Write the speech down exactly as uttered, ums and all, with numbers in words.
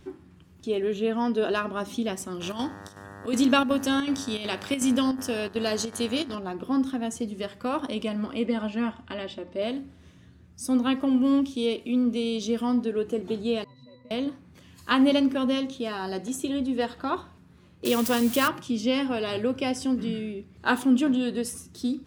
qui est le gérant de l'Arbre à Fil à Saint-Jean, Odile Barbotin, qui est la présidente de la G T V, dans la Grande Traversée du Vercors, également hébergeur à La Chapelle, Sandra Cambon, qui est une des gérantes de l'hôtel Bélier à La Chapelle, Anne-Hélène Cordel, qui est à la distillerie du Vercors, et Antoine Carpe, qui gère la location du, à fondure de, de ski